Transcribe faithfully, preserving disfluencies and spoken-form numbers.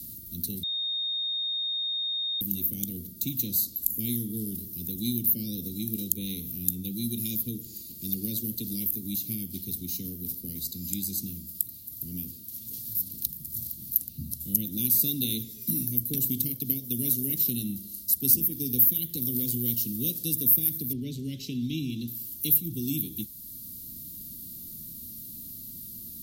until Heavenly Father, teach us by your word uh, that we would follow, that we would obey, uh, and that we would have hope in the resurrected life that we have because we share it with Christ. In Jesus' name, amen. All right, last Sunday, of course, we talked about the resurrection and specifically the fact of the resurrection. What does the fact of the resurrection mean if you believe it?